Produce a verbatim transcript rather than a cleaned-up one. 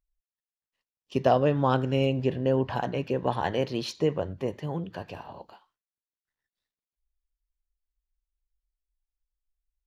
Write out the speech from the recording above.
किताबें माँगने, गिरने, उठाने के बहाने रिश्ते बनते थे, उनका क्या होगा?